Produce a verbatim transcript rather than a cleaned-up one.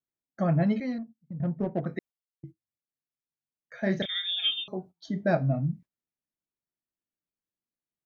ก่อนหน้านี้ก็ยังเห็นทำตัวปกติ ใครจะ เขาคิดแบบนั้น